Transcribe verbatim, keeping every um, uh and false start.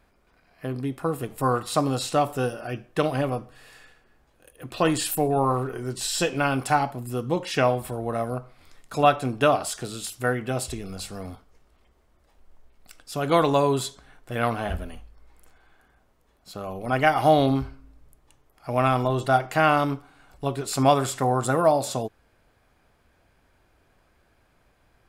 It'd be perfect for some of the stuff that I don't have a, a place for, that's sitting on top of the bookshelf or whatever, collecting dust, because it's very dusty in this room. So I go to Lowe's, they don't have any. So when I got home, I went on Lowe's dot com, looked at some other stores, they were all sold.